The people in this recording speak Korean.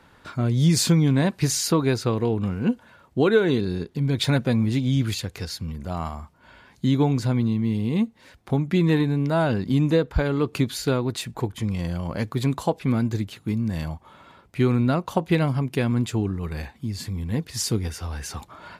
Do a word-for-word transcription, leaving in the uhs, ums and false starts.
아, 이승윤의 빗속에서로 오늘 월요일 인백션의 백뮤직 이 부 시작했습니다. 이공삼이 님이 봄비 내리는 날 인대 파열로 깁스하고 집콕 중이에요. 애꿎은 커피만 들이키고 있네요. 비 오는 날 커피랑 함께하면 좋을 노래 이승윤의 빗속에서 해서